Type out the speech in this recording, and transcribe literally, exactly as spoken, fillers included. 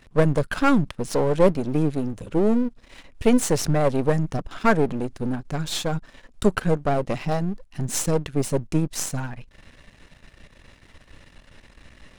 When the Count was already leaving the room, Princess Mary went up hurriedly to Natasha, took her by the hand, and said with a deep sigh,